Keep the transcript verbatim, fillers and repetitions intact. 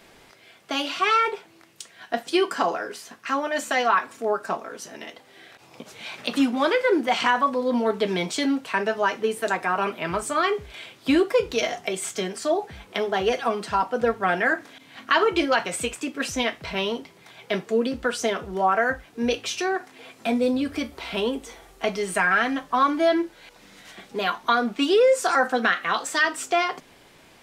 They had a few colors. I want to say like four colors in it. If you wanted them to have a little more dimension, kind of like these that I got on Amazon, you could get a stencil and lay it on top of the runner. I would do like a sixty percent paint and forty percent water mixture, and then you could paint a design on them. Now on these are for my outside step.